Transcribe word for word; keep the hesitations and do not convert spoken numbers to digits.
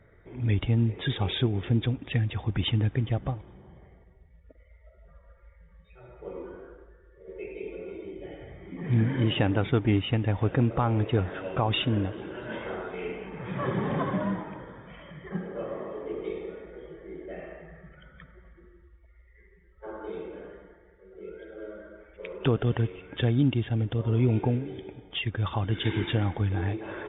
每天至少十五分钟，这样就会比现在更加棒。嗯，一想到说比现在会更棒，就高兴了。多多的在印地上面多多的用功，这个好的结果自然会来。